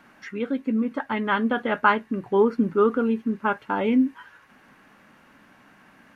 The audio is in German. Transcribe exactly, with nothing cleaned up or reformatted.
schwierige Miteinander der beiden großen bürgerlichen Parteien.